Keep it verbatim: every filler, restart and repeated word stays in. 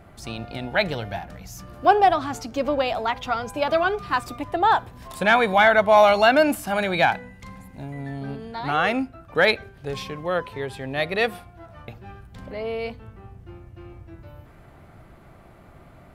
seen in regular batteries. One metal has to give away electrons, the other one has to pick them up. So now we've wired up all our lemons. How many we got? Um, nine. Nine? Great, this should work. Here's your negative. Ready.